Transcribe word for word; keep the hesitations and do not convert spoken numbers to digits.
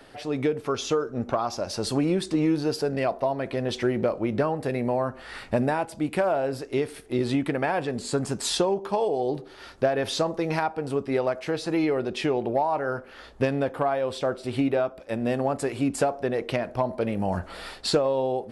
Actually good for certain processes. We used to use this in the ophthalmic industry, but we don't anymore. And that's because, if, as you can imagine, since it's so cold that if something happens with the electricity or the chilled water, then the cryo starts to heat up, and then once it heats up, then it can't pump anymore. So